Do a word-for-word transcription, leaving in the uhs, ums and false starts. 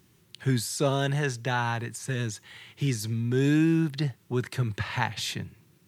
whose son has died, it says he's moved with compassion.